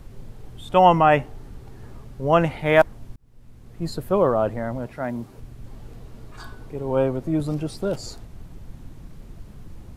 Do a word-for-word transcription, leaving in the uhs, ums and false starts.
Still on my one half piece of filler rod here. I'm going to try and get away with using just this.